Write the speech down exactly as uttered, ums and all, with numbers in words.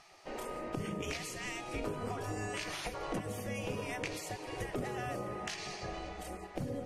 يا ساكن كل حتة فيا مصدقك